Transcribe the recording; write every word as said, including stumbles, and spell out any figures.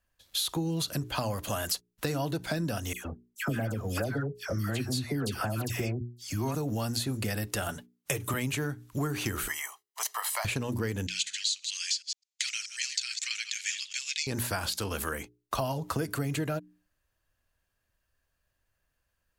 schools, and power plants, they all depend on you. No matter the weather, emergency, or time of day, you're the ones who get it done. At Grainger, we're here for you with professional-grade industrial supplies. Count on real-time product availability and fast delivery. Call, click Grainger dot com.